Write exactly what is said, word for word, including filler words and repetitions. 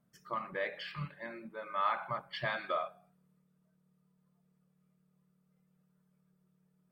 convection in the magma chamber.